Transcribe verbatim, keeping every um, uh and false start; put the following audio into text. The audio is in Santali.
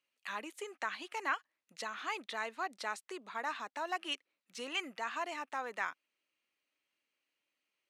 ᱟᱹᱲᱤᱥᱤᱧ ᱛᱟᱦᱮᱸ ᱠᱟᱱᱟ ᱡᱟᱦᱟᱸᱭ ᱰᱨᱟᱭᱵᱷᱟᱨ ᱡᱟᱹᱥᱛᱤ ᱵᱷᱟᱲᱟ ᱦᱟᱛᱟᱣ ᱞᱟᱹᱜᱤᱫ ᱡᱮᱞᱮᱧ ᱰᱟᱦᱟᱨᱮ ᱦᱟᱛᱟᱣ ᱮᱫᱟ ᱾